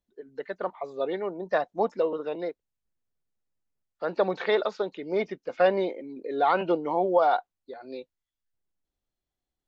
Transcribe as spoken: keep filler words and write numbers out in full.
الدكاتره محذرينه ان انت هتموت لو اتغنيت. فانت متخيل اصلا كميه التفاني اللي عنده، ان هو يعني